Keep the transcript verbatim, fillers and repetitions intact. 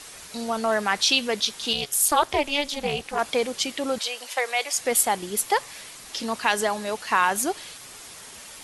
uma normativa de que só teria direito a ter o título de enfermeiro especialista, que no caso é o meu caso,